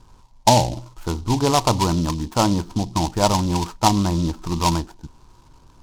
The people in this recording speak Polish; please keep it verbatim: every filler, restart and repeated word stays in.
O, przez długie lata byłem nieobliczalnie smutną ofiarą nieustannej, niestrudzonej wstydu.